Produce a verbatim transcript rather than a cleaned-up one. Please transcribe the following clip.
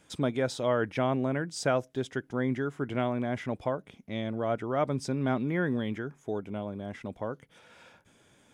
My guests are John Leonard, South District Ranger for Denali National Park, and Roger Robinson, Mountaineering Ranger for Denali National Park.